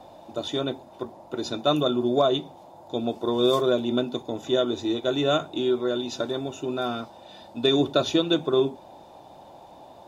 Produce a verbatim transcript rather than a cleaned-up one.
exportaciones presentando al Uruguay como proveedor de alimentos confiables y de calidad, y realizaremos una degustación de productos